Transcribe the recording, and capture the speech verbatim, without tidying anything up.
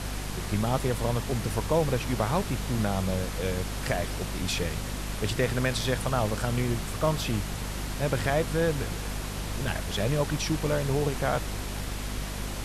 de klimaatweer verandert om te voorkomen dat je überhaupt die toename uh, krijgt op de I C. Dat je tegen de mensen zegt van nou, we gaan nu de vakantie, hè, begrijpen we. Nou, we zijn nu ook iets soepeler in de horeca.